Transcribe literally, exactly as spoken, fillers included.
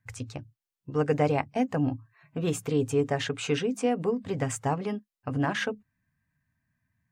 практике. Благодаря этому весь третий этаж общежития был предоставлен в наше